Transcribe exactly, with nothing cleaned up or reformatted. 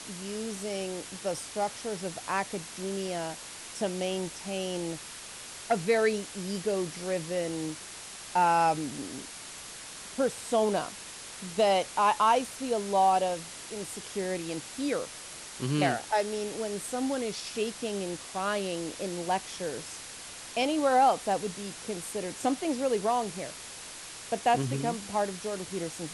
using the structures of academia to maintain a very ego-driven um, persona that I, I see a lot of insecurity and fear mm-hmm. there. I mean, when someone is shaking and crying in lectures, anywhere else that would be considered something's really wrong here. But that's mm-hmm. become part of Jordan Peterson's